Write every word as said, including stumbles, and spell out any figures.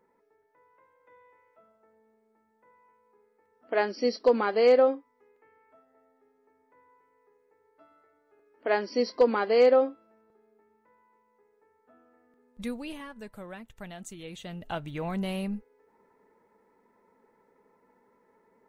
Francisco Madero, Francisco Madero. Do we have the correct pronunciation of your name?